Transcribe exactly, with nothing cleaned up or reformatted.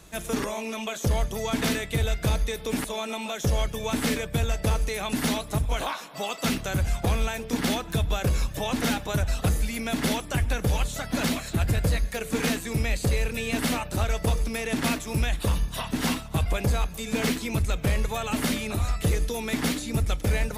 फिर wrong number shot हुआ डरे के लगाते तुम सौ नंबर शॉट हुआ सिरे पे लगाते हम सौ थप्पड़। बहुत अंतर ऑनलाइन तू बहुत गब्बर बहुत रैपर असली में बहुत एक्टर बहुत शक्कर। अच्छा चेक कर फिर रेज्यूमे शेर नहीं है साथ हर वक्त मेरे बाजू में। अब पंजाब दी लड़की मतलब बैंड वाला सीन खेतों में खींची मतलब ट्रेंड